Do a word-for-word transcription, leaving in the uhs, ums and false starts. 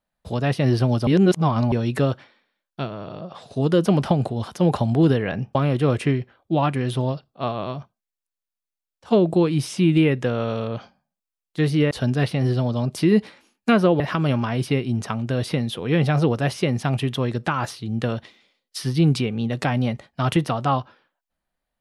活在现实生活中，真的有一个呃活得这么痛苦、这么恐怖的人，网友就有去挖掘说，呃，透过一系列的这些存在现实生活中，其实那时候他们有埋一些隐藏的线索，有点像是我在线上去做一个大型的实境解谜的概念，然后去找到